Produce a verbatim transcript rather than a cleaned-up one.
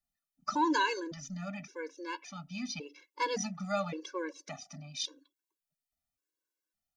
Coney Island is noted for its natural beauty and is a growing tourist destination.